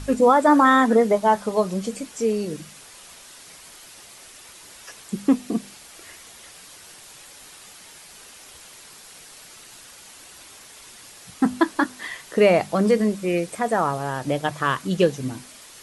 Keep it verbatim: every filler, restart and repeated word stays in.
그 좋아하잖아. 그래서 내가 그거 눈치챘지. 그래, 언제든지 찾아와라. 내가 다 이겨주마.